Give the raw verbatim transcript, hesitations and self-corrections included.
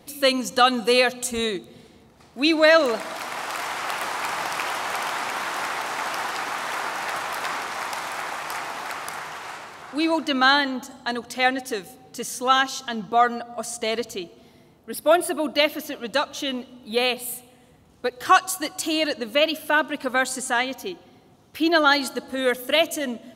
things done there too. We will. We will demand an alternative to slash and burn austerity. Responsible deficit reduction, yes, but cuts that tear at the very fabric of our society, penalise the poor, threaten